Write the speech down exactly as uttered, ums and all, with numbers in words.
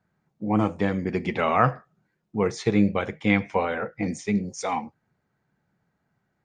One of them with a guitar were sitting by the campfire and singing song.